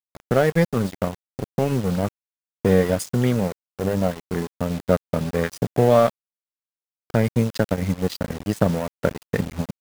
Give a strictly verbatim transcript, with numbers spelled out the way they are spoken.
プライベートの時間ほとんどなくて、休みも取れないという感じだったんで、そこは大変っちゃ大変でしたね。時差もあったりして、日本